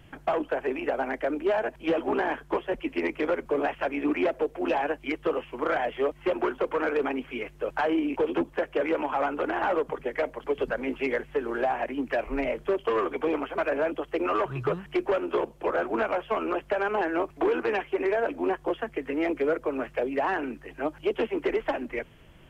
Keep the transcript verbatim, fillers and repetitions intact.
pautas de vida van a cambiar y algunas cosas que tienen que ver con la sabiduría popular, y esto lo subrayo, se han vuelto a poner de manifiesto. Hay conductas que habíamos abandonado, porque acá por supuesto también llega el celular, internet, todo, todo lo que podríamos llamar adelantos tecnológicos, uh-huh. que cuando por alguna razón no están a mano, vuelven a generar algunas cosas que tenían que ver con nuestra vida antes, ¿no? Y esto es interesante.